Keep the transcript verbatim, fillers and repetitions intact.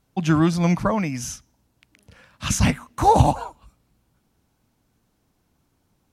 Jerusalem cronies. I was like, cool.